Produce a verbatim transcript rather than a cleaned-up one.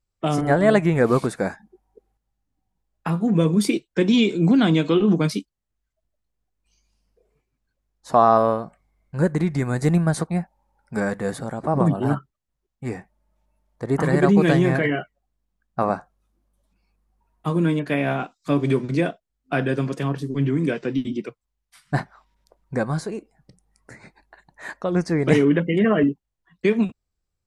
Sinyalnya Eh, lagi nggak bagus kah? aku bagus sih. Tadi gue nanya ke lu bukan sih? Soal nggak tadi diem aja nih masuknya. Nggak ada suara apa-apa Oh malah. iya. Iya. Tadi Aku terakhir tadi aku nanya tanya kayak, apa? aku nanya kayak kalau ke Jogja ada tempat yang harus dikunjungi nggak tadi gitu. Nah, nggak masuk. Ih. Kok lucu Oh ini? ya udah kayaknya lagi.